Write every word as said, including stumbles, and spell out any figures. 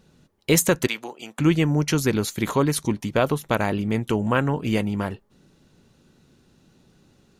Esta tribu incluye muchos de los frijoles cultivados para alimento humano y animal.